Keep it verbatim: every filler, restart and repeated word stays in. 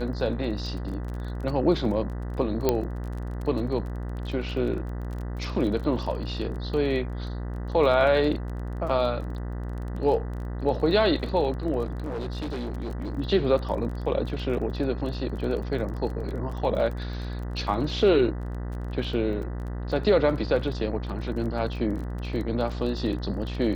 在练习，然后为什么不能够不能够就是处理得更好一些。所以后来呃我我回家以后跟我跟我的妻子有有有接触到讨论，后来就是我妻子分析，我觉得我非常后悔。然后后来尝试就是在第二场比赛之前，我尝试跟他去去跟他分析怎么去